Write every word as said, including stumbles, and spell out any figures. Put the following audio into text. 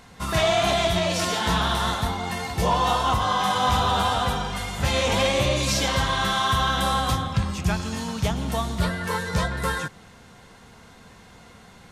飞翔，我飞翔，去抓住阳光。